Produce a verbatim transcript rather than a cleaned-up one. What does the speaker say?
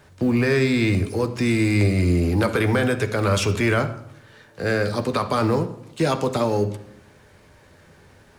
που λέει ότι να περιμένετε κανένα σωτήρα ε, από τα πάνω και από τα